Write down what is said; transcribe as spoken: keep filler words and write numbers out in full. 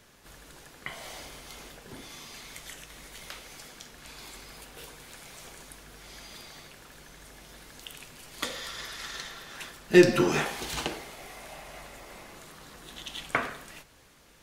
E due.